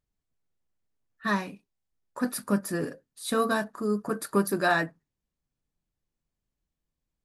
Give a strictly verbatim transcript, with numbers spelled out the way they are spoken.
はい。コツコツ、少額コツコツが